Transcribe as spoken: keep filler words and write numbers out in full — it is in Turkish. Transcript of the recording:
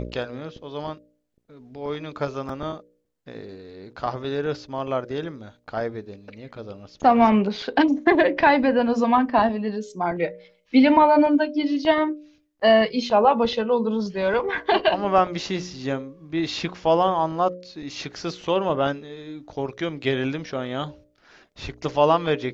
gelmiyoruz. O zaman e, bu oyunun kazananı e, kahveleri ısmarlar diyelim mi? Kaybedeni niye kazanan ısmarlasın? Tamamdır. Kaybeden o zaman kahveleri ısmarlıyor. Bilim alanında gireceğim. Ee, İnşallah başarılı oluruz diyorum. Ama ben bir şey isteyeceğim. Bir şık falan anlat. Şıksız sorma. Ben e, korkuyorum, gerildim şu an ya. Şıklı falan verecek.